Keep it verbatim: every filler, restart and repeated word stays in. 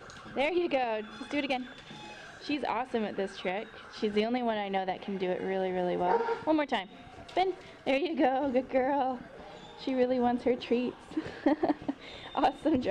There you go. Let's do it again. She's awesome at this trick. She's the only one I know that can do it really, really well. One more time. Spin. There you go. Good girl. She really wants her treats. Awesome job.